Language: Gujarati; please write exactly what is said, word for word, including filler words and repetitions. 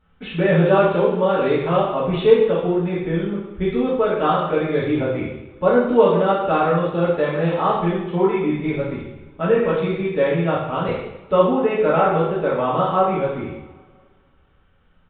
વર્ષ બે હજાર ચૌદમાં રેખા અભિષેક કપૂરની ફિલ્મ 'ફિતૂર' પર કામ કરી રહી હતી, પરંતુ અજ્ઞાત કારણોસર તેમણે આ ફિલ્મ છોડી દીધી હતી અને પછીથી તેણીના સ્થાને તબુને કરારબદ્ધ કરવામાં આવી હતી.